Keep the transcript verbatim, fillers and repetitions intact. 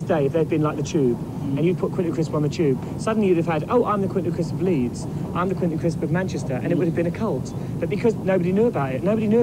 Day, if there'd been like the Tube, mm. and you put Quinton Crisp on the Tube, suddenly you'd have had, oh, I'm the Quinton Crisp of Leeds, I'm the Quinton Crisp of Manchester, and mm. it would have been a cult. But because nobody knew about it, nobody knew